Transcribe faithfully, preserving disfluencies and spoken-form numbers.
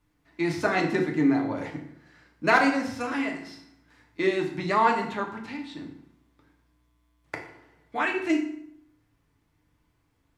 is scientific in that way. Not even science is beyond interpretation. Why do you think